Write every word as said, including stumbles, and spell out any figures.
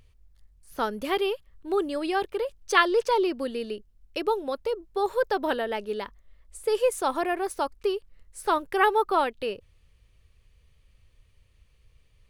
ସନ୍ଧ୍ୟାରେ ମୁଁ ନ୍ୟୁୟର୍କରେ ଚାଲି ଚାଲି ବୁଲିଲି ଏବଂ ମୋତେ ବହୁତ ଭଲ ଲାଗିଲା। ସେହି ସହରର ଶକ୍ତି ସଂକ୍ରାମକ ଅଟେ।